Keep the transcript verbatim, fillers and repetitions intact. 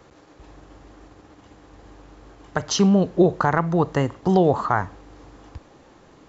почему okko работает плохо